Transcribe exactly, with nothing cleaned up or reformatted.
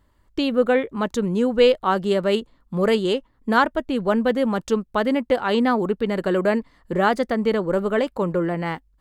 தீவுகள் மற்றும் நியுவே ஆகியவை முறையே நாற்பத்தி ஒன்பது மற்றும் பதினெட்டு ஐ நா உறுப்பினர்களுடன் இராஜதந்திர உறவுகளைக் கொண்டுள்ளன.